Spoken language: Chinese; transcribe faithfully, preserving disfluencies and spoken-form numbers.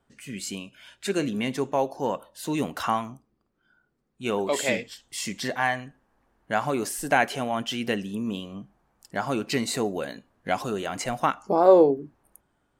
巨星，这个里面就包括苏永康，有许、okay. 许志安，然后有四大天王之一的黎明，然后有郑秀文，然后有杨千嬅。哇哦！